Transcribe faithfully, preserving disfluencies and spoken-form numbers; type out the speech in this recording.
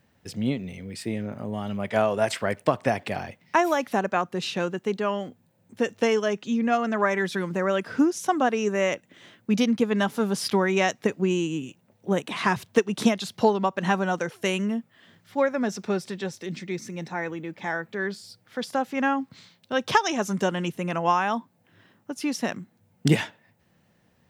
this mutiny. We see him a lot. I'm like, oh, that's right. Fuck that guy. I like that about this show, that they don't, that they like, you know, in the writer's room, they were like, who's somebody that we didn't give enough of a story yet that we like have, that we can't just pull them up and have another thing for them, as opposed to just introducing entirely new characters for stuff, you know? Like, Kelly hasn't done anything in a while. Let's use him. Yeah.